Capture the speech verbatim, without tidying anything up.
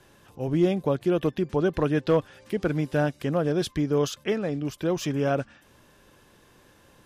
o bien cualquier otro tipo de proyecto que permita que no haya despidos en la industria auxiliar